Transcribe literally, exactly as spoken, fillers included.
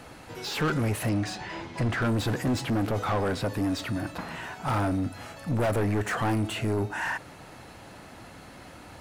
certainly thinks in terms of instrumental colors of the instrument. Um, whether you're trying to